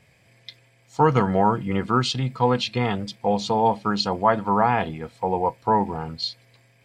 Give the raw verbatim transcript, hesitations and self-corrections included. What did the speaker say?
Furthermore, University College Ghent also offers a wide variety of follow-up programs.